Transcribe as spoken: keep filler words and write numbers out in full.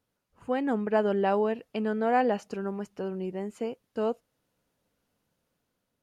Fue nombrado Lauer en honor al astrónomo estadounidense Tod.